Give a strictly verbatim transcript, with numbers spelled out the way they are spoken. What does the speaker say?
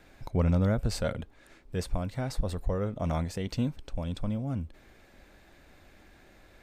What another episode. This podcast was recorded on August eighteenth, twenty twenty-one.